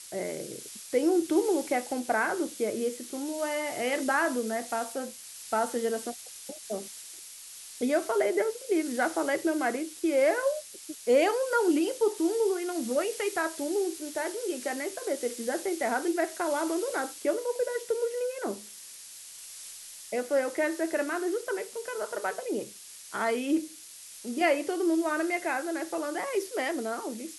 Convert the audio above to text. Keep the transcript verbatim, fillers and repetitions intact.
É, tem um túmulo que é comprado, que é- e esse túmulo é, é herdado, né? Passa, passa geração por geração. E eu falei, Deus me livre, já falei pro meu marido que eu, eu não limpo o túmulo e não vou enfeitar túmulo no cemitério de ninguém. Quero nem saber. Se ele quiser ser enterrado, ele vai ficar lá abandonado, porque eu não vou cuidar de túmulo de ninguém, não. Eu falei, eu quero ser cremada justamente porque eu não quero dar trabalho pra ninguém. Aí, e aí todo mundo lá na minha casa, né, falando, é isso mesmo, não, isso